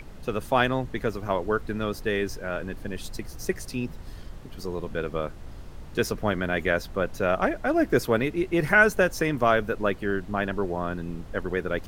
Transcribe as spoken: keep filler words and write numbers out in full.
to the final because of how it worked in those days, uh, and it finished sixteenth, which was a little bit of a disappointment, I guess. But uh, I, I like this one. It, it it has that same vibe that like your My Number One and Every Way That I